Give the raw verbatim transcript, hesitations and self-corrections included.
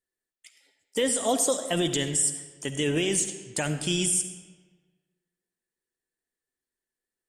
There is also evidence that they raised donkeys.